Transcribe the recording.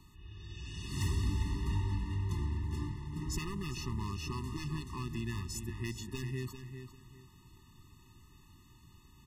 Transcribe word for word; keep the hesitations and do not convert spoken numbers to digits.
سلام بر شما. شامگاه آدینه است. هجده